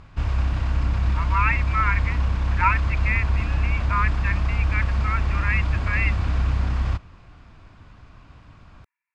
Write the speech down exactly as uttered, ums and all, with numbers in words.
हवाई मार्ग राज्य के दिल्ली आ चंडीगढ़ सँ जोड़ैत अछि।